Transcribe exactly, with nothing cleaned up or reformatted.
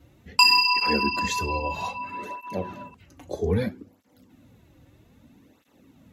いや、びっくりしたわ。あ、これ。